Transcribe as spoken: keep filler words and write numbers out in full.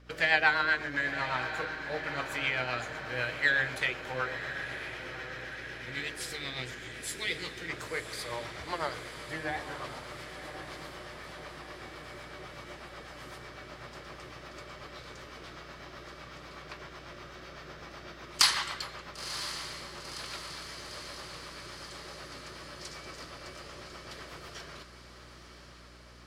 Put that on and then uh, open up the, uh, the air intake port. And it's, uh, it's lighting up pretty quick, so I'm going to do that now.